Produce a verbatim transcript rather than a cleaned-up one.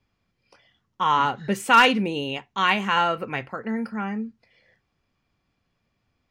Uh, beside me, I have my partner in crime,